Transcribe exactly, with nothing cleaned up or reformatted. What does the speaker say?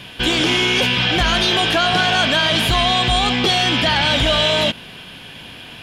何も変わらない